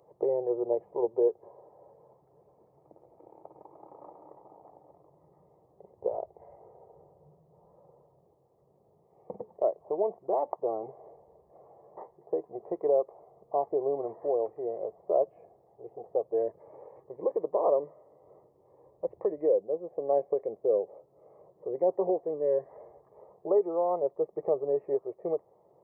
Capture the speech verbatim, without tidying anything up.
expand over the next little bit. Like that. Alright, so once that's done, you take and you pick it up off the aluminum foil here as such. There's some stuff there. If you look at the bottom, that's pretty good. Those are some nice looking fills. So we got the whole thing there. Later on, if this becomes an issue, if there's too much